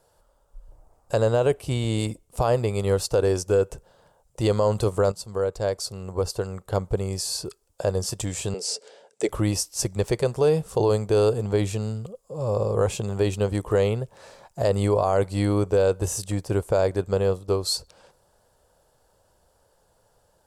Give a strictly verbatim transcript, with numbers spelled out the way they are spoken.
And another key finding in your study is that the amount of ransomware attacks on Western companies and institutions decreased significantly following the invasion, uh, Russian invasion of Ukraine. And you argue that this is due to the fact that many of those